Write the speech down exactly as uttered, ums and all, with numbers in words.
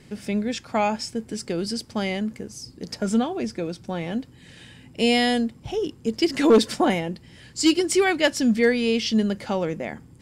Fingers crossed that this goes as planned, because it doesn't always go as planned. And hey, it did go as planned. So you can see where I've got some variation in the color there.